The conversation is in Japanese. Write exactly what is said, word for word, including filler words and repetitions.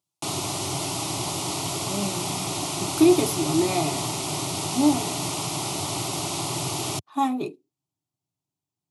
びっくりですよね。ねえ。はい。